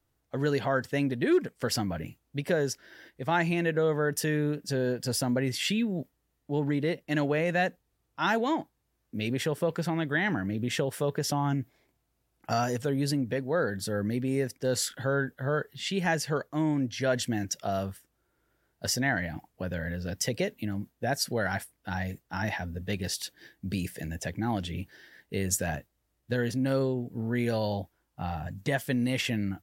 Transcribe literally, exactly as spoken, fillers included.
a really hard thing to do for somebody, because if I hand it over to, to, to somebody, she w- will read it in a way that I won't. Maybe she'll focus on the grammar. Maybe she'll focus on uh, if they're using big words, or maybe if this her her she has her own judgment of a scenario, whether it is a ticket. You know, that's where I I I have the biggest beef in the technology, is that there is no real uh, definition